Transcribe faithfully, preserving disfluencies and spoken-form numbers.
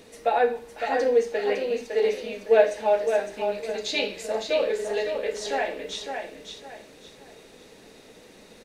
But I but had always believed that if you worked hard at something you could achieve, so I thought it was a little bit strange.